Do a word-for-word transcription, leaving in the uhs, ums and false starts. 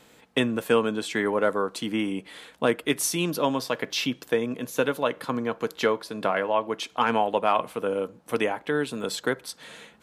in the film industry or whatever, or T V, like it seems almost like a cheap thing instead of like coming up with jokes and dialogue, which I'm all about for the for the actors and the scripts.